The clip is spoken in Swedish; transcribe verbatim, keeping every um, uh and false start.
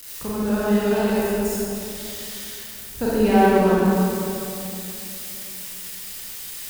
Kommer du att göra det? För det är